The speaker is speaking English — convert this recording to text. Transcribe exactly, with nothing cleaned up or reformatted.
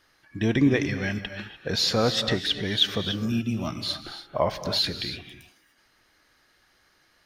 During the event, a search takes place for the needy ones of the city.